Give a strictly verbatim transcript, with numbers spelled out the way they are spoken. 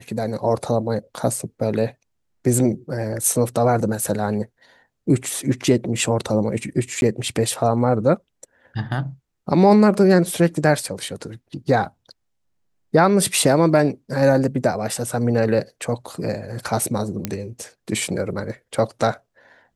Belki de hani ortalama kasıp böyle bizim e, sınıfta vardı mesela hani üç, üç yetmiş ortalama üç, üç yetmiş beş falan vardı. Aha. Ama onlar da yani sürekli ders çalışıyordu. Ya yanlış bir şey ama ben herhalde bir daha başlasam yine öyle çok e, kasmazdım diye düşünüyorum hani. Çok da